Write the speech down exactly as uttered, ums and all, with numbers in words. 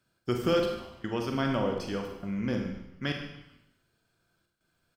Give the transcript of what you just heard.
The third party was a minority of Hmong Min.